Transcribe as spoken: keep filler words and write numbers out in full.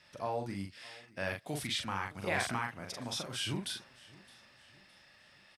Al die uh, koffiesmaak met ja. alle smaak, het is allemaal zo zoet.